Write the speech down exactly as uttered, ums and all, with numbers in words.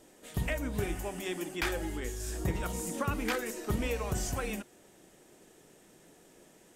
Everywhere, you're gonna be able to get it everywhere. If you, you probably heard it premiered on Sway.